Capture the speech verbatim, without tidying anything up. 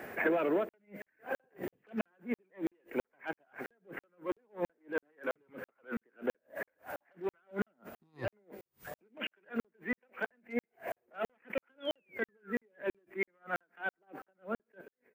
الحوار الوطني ثم هذه الآليات وتحتها أحزاب سنضيفها إلى الهيئة العليا المستقلة للانتخابات. نحب نعاونها لأنه المشكل أنه تجي تبقى أنت حتى القنوات التلفزيونية التي معناها ساعات بعض القنوات